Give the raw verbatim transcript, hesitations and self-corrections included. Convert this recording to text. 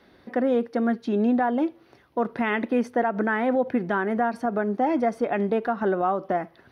करें, एक चम्मच चीनी डालें और फेंट के इस तरह बनाएं। वो फिर दानेदार सा बनता है, जैसे अंडे का हलवा होता है।